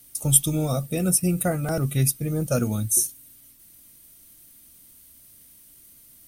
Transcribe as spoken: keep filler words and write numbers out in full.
costumam apenas reencarnar o que experimentaram antes.